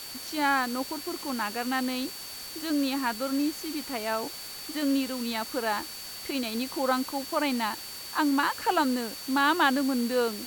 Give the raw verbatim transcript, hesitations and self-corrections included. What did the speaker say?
दुखुथिया नखरफोरखौ नागारनानै जोंनि हादोरनि सिबिथायाव जोंनि रौनियाफोरा थैनायनि खौरांखौ फरायना आं मा खालामनो मा मानो मोन्दों।